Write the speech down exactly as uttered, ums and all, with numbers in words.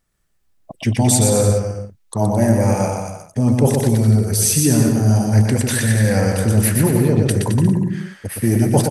Tu penses euh, qu'en vrai, bah, peu importe euh, si un, un acteur très, euh, très influent, on va dire, ou très connu, fait n'importe